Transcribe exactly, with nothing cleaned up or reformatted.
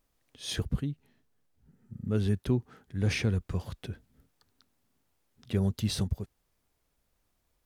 Surpris, Masetto lâcha la porte. Diamantis s'en profita.